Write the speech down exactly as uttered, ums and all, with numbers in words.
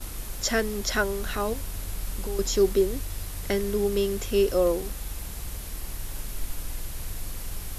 Chan Chang-hao, Goh Qiu-bin, and Lu Ming Teh Earl.